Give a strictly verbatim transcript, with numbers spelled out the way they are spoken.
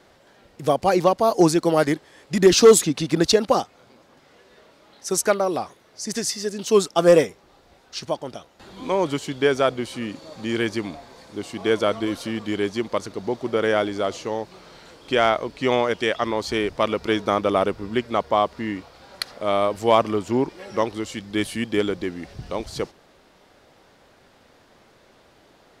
Il va pas, il va pas oser, comment dire, dire des choses qui, qui, qui ne tiennent pas. Ce scandale-là, si c'est si c'est une chose avérée, je ne suis pas content. Non, je suis déjà dessus du régime. Je suis déjà dessus du régime parce que beaucoup de réalisations qui, a, qui ont été annoncées par le président de la République n'ont pas pu euh, voir le jour. Donc je suis déçu dès le début. Donc,